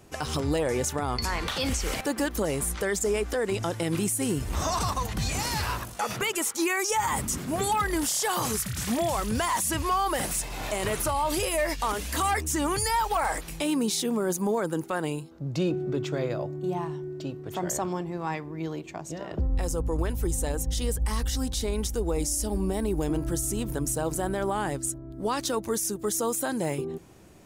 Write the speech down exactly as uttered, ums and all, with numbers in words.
A hilarious romp. I'm into it. The Good Place, Thursday, eight thirty on N B C. Oh, yeah! Our biggest year yet! More new shows, more massive moments, and it's all here on Cartoon Network. Amy Schumer is more than funny. Deep betrayal. Yeah. Deep betrayal. From someone who I really trusted. Yeah. As Oprah Winfrey says, she has actually changed the way so many women perceive themselves and their lives. Watch Oprah's Super Soul Sunday.